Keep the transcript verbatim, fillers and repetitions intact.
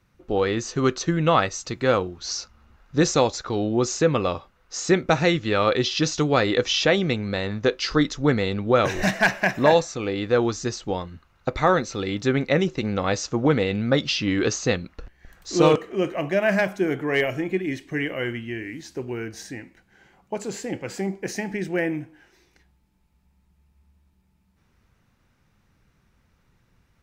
Boys who are too nice to girls. This article was similar. Simp behaviour is just a way of shaming men that treat women well. Lastly, there was this one. Apparently, doing anything nice for women makes you a simp. So, look, look, I'm going to have to agree. I think it is pretty overused, the word simp. What's a simp? A simp, a simp is when...